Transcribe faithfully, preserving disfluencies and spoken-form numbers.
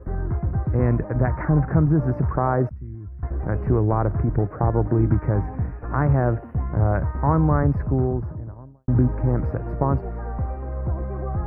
And that kind of comes as a surprise to uh, to a lot of people, probably because I have uh, online schools and online boot camps that sponsor